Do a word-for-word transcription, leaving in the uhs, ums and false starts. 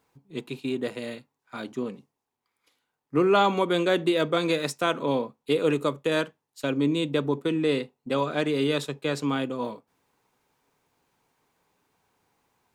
e kikiɗe he ha joni. Lullamoɓe ɓe gaddi e bange stade o e hélicoptère salmini debbo pelle nde o ari e yeeso kees mayɗo o.